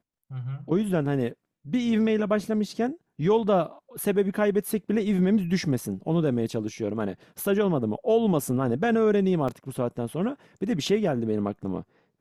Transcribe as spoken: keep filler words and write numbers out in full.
Hı hı. O yüzden hani bir ivmeyle başlamışken yolda sebebi kaybetsek bile ivmemiz düşmesin. Onu demeye çalışıyorum. Hani staj olmadı mı? Olmasın, hani ben öğreneyim artık bu saatten sonra. Bir de bir şey geldi benim aklıma.